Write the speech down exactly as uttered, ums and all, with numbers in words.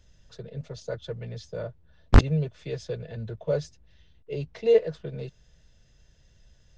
and Infrastructure Minister Dean McPherson and request a clear explanation